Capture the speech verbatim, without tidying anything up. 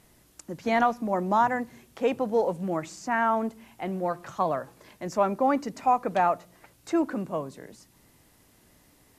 The piano's more modern, capable of more sound and more color. And so I'm going to talk about two composers.